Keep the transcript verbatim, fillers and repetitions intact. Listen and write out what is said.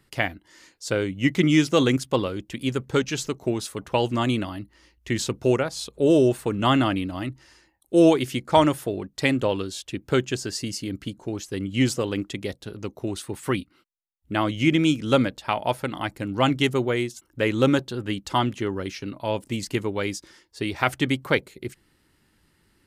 can. So you can use the links below to either purchase the course for twelve ninety-nine to support us, or for nine ninety-nine, or if you can't afford ten dollars to purchase a C C N P course, then use the link to get the course for free. Now, Udemy limit how often I can run giveaways. They limit the time duration of these giveaways, so you have to be quick. If